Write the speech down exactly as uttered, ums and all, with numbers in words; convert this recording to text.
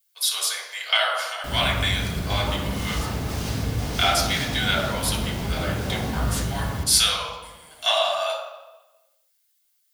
So I was saying the ironic thing is a lot of people who have asked me to do that are also people that I do work for. So